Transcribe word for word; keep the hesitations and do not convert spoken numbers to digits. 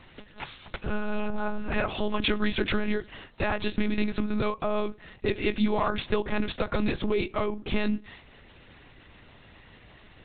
Uh, I had a whole bunch of research around here that just made me think of something, though, of if, if you are still kind of stuck on this, wait, oh, can